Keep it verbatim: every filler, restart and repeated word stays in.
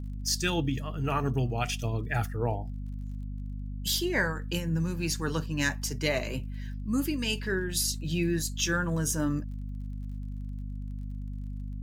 still be an honorable watchdog after all. Here, in the movies we're looking at today, movie makers use journalism